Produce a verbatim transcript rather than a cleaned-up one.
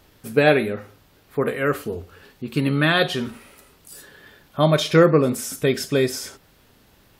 barrier for the airflow. You can imagine how much turbulence takes place